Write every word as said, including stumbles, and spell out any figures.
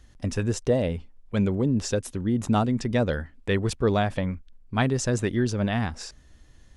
And to this day, when the wind sets the reeds nodding together, they whisper laughing, "Midas has the ears of an ass."